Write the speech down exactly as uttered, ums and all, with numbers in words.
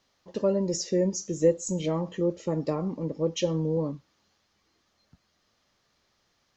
Die Hauptrollen des Films besetzen Jean-Claude Van Damme und Roger Moore.